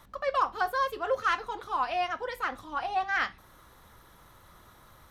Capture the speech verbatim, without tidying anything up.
ก็ไปบอกเพอร์เซอร์สิว่าลูกค้าเป็นคนขอเองอะผู้โดยสารขอเองอะ